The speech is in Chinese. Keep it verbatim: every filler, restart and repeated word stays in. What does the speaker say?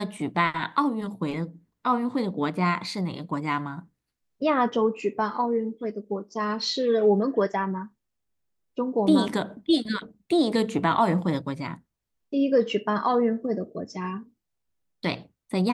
举办奥运会的奥运会的国家是哪个国家吗？亚洲举办奥运会的国家是我们国家吗？中国吗？第一个，第一个，第一个举办奥运会的国家，第一个举办奥运会的国家，对，在亚